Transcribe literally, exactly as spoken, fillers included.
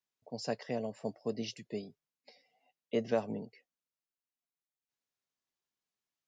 consacré à l'enfant prodige du pays, Edvard Munch.